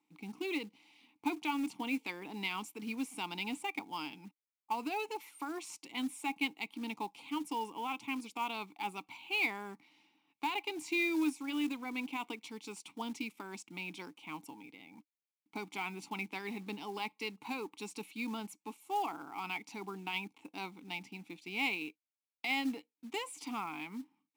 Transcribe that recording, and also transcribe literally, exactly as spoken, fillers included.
It concluded, Pope John the twenty-third announced that he was summoning a second one. Although the first and second ecumenical councils a lot of times are thought of as a pair, Vatican two was really the Roman Catholic Church's twenty-first major council meeting. Pope John the twenty-third had been elected pope just a few months before, on October ninth of nineteen fifty-eight. And this time,